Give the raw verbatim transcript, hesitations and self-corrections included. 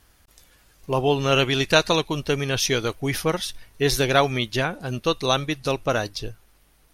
La vulnerabilitat a la contaminació d'aqüífers és de grau mitjà en tot l'àmbit del paratge.